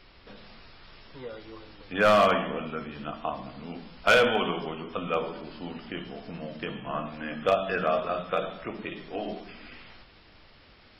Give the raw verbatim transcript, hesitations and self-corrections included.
या अय्युहल्लज़ीना आमनू, ऐ वो लोगों जो अल्लाह और रसूल के हुक्मों के मानने का इरादा कर चुके हो,